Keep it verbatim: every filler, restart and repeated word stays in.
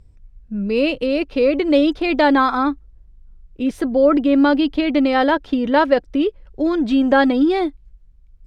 में एह् खेढ नेईं खेढा ना आं। इस बोर्ड गेमा गी खेढने आह्‌ला खीरला व्यक्ति हून जींदा नेईं ऐ।